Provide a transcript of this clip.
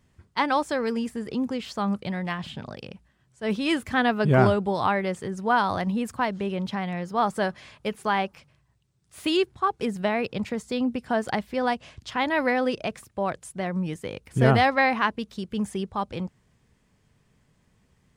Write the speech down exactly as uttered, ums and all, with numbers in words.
and also releases English songs internationally. So he is kind of a yeah. global artist as well, and he's quite big in China as well. So it's like C-pop is very interesting because I feel like China rarely exports their music. So yeah. they're very happy keeping C-pop in